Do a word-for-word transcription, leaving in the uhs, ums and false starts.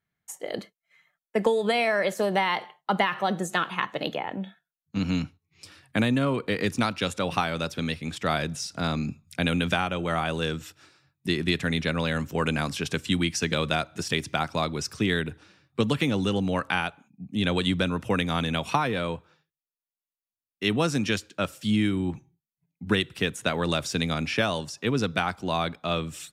The goal there is so that a backlog does not happen again. Mm-hmm. And I know it's not just Ohio that's been making strides. Um, I know Nevada, where I live, the, the Attorney General Aaron Ford announced just a few weeks ago that the state's backlog was cleared. But looking a little more at, you know, what you've been reporting on in Ohio, it wasn't just a few rape kits that were left sitting on shelves. It was a backlog of